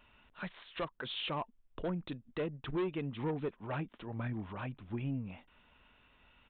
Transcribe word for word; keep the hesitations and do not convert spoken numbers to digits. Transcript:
I struck a sharp-pointed dead twig and drove it right through my right wing.